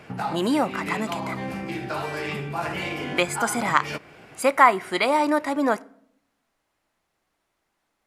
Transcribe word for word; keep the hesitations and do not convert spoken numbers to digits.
耳を傾けた。ベストセラー「世界ふれあいの旅」の